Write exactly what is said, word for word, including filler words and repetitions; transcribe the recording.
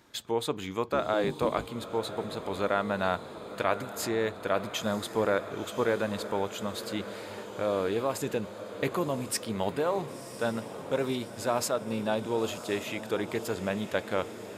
spôsob života a je to, akým spôsobom sa pozeráme na tradície, tradičné usporiadanie spoločnosti. Je vlastne ten ekonomický model, ten prvý zásadný, najdôležitejší, ktorý keď sa zmení, tak